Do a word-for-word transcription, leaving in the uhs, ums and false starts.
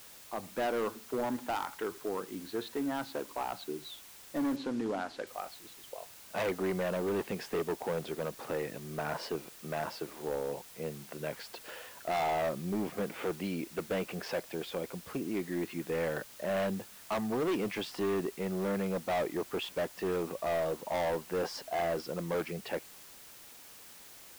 a better form factor for existing asset classes and then some new asset classes as well. I agree, man. I really think stable coins are going to play a massive, massive role in the next uh, movement for the, the banking sector. So I completely agree with you there. And I'm really interested in learning about your perspective of all of this as an emerging tech